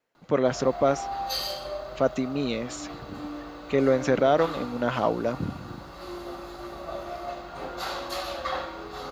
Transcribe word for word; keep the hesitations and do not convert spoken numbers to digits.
por las tropas fatimíes, que lo encerraron en una jaula.